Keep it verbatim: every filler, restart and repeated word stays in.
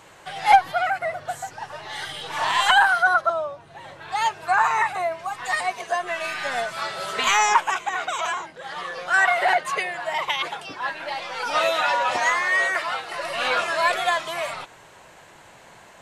It burns! Ow! That burned! What the heck is underneath it? Ow! Why did I do that? Why did I do it?